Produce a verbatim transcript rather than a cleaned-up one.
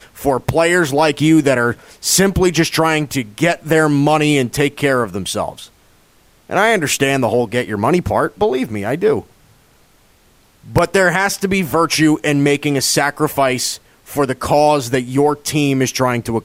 for players like you that are simply just trying to get their money and take care of themselves. And I understand the whole get your money part. Believe me, I do. But there has to be virtue in making a sacrifice for the cause that your team is trying to